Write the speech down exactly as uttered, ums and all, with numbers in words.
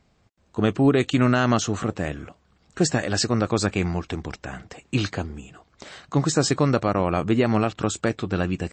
come pure chi non ama suo fratello. Questa è la seconda cosa che è molto importante, il cammino. Con questa seconda parola vediamo l'altro aspetto della vita